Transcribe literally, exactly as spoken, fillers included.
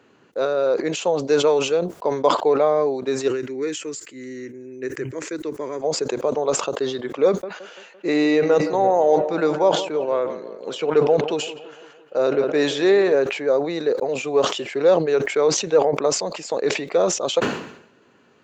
euh, une chance déjà aux jeunes comme Barcola ou Désiré Doué, chose qui n'était pas faite auparavant, c'était pas dans la stratégie du club. Et maintenant, on peut le voir sur, euh, sur le banc touche. Euh, le P S G, euh, tu as oui les onze joueurs titulaires, mais tu as aussi des remplaçants qui sont efficaces à chaque